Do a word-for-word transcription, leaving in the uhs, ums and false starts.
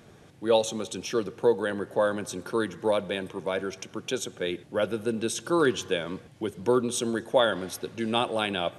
We also must ensure the program requirements encourage broadband providers to participate rather than discourage them with burdensome requirements that do not line up